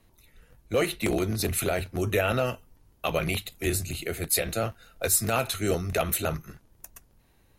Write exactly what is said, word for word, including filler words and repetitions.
Leuchtdioden sind vielleicht moderner, aber nicht wesentlich effizienter als Natrium-Dampflampen.